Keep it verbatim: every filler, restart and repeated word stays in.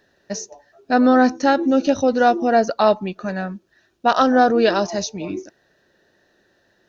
است و مرتب نوک خود را پر از آب می‌کنم و آن را روی آتش می‌ریزم.